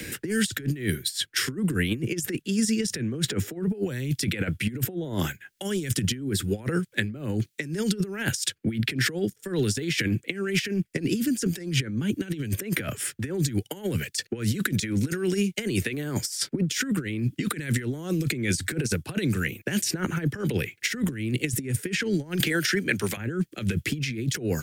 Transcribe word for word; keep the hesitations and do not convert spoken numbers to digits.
There's good news. TruGreen is the easiest and most affordable way to get a beautiful lawn. All you have to do is water and mow, and they'll do the rest. Weed control, fertilization, aeration, and even some things you might not even think of. They'll do all of it, while you can do literally anything else. With TruGreen, you can have your lawn looking as good as a putting green. That's not hyperbole. TruGreen is the official lawn care treatment provider of the P G A Tour.